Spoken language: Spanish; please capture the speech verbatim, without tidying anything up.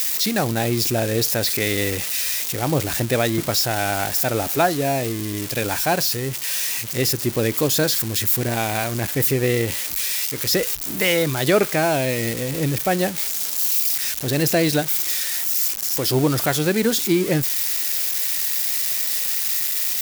China, una isla de estas que, que vamos, la gente va allí pasa a estar a la playa y relajarse, ese tipo de cosas, como si fuera una especie de, yo qué sé, de Mallorca eh, en España. Pues en esta isla pues hubo unos casos de virus y en